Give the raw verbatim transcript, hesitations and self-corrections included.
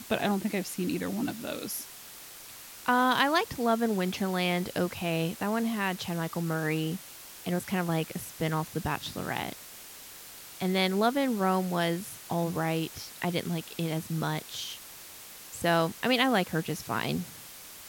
but I don't think I've seen either one of those. Uh, I liked Love in Winterland okay. That one had Chad Michael Murray, and it was kind of like a spin-off of The Bachelorette. And then Love in Rome was all right. I didn't like it as much. So, I mean, I like her just fine.